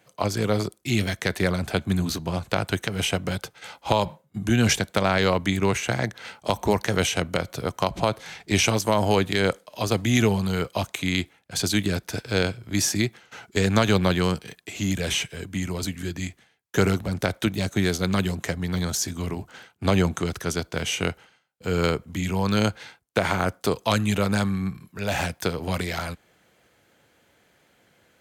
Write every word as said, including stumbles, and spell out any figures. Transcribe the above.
azért az éveket jelenthet mínuszba, tehát hogy kevesebbet. Ha bűnösnek találja a bíróság, akkor kevesebbet kaphat, és az van, hogy az a bírónő, aki ezt az ügyet viszi, egy nagyon-nagyon híres bíró az ügyvédi körökben, tehát tudják, hogy ez egy nagyon kemény, nagyon szigorú, nagyon következetes bírónő, tehát annyira nem lehet variálni.